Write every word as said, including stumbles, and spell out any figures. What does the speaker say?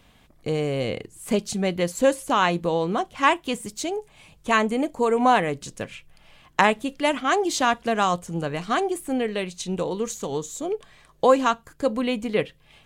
e, seçmede söz sahibi olmak herkes için kendini koruma aracıdır. Erkekler hangi şartlar altında ve hangi sınırlar içinde olursa olsun oy hakkı kabul edilir.